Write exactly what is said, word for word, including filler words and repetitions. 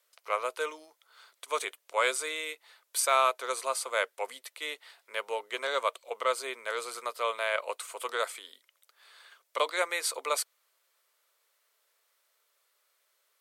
skladatelů, tvořit poezii, psát rozhlasové povídky nebo generovat obrazy nerozeznatelné od fotografií. Programy z oblasti